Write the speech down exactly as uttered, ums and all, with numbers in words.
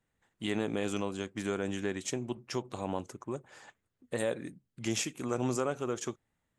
Yeni mezun olacak biz öğrenciler için bu çok daha mantıklı. Eğer gençlik yıllarımızda ne kadar çok